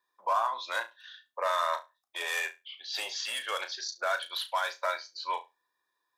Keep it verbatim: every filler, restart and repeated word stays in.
Barros, né, para é, sensível à necessidade dos pais estarem se deslocando